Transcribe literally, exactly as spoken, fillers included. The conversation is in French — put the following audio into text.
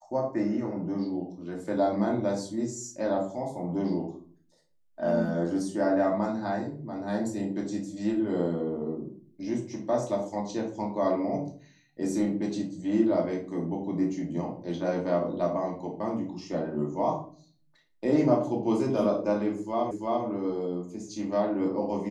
trois pays en deux jours. J'ai fait l'Allemagne, la Suisse et la France en deux jours. Mhm. Euh, je suis allé à Mannheim. Mannheim, c'est une petite ville, euh, juste tu passes la frontière franco-allemande et c'est une petite ville avec euh, beaucoup d'étudiants. Et j'avais là-bas un copain, du coup, je suis allé le voir. Et il m'a proposé Ok. d'aller d'aller voir, voir le festival Eurovision.